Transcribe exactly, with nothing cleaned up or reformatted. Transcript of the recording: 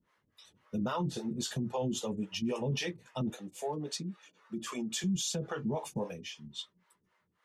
The mountain is composed of a geologic unconformity between two separate rock formations.